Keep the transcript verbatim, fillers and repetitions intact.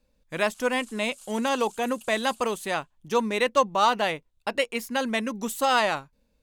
Restaurant ਨੇ ਉਨ੍ਹਾਂ ਲੋਕਾਂ ਨੂੰ ਪਹਿਲਾਂ ਪਰੋਸਿਆ ਜੋ ਮੇਰੇ ਤੋਂ ਬਾਅਦ ਆਏ ਅਤੇ ਇਸ ਨਾਲ ਮੈਨੂੰ ਗੁੱਸਾ ਆਇਆ।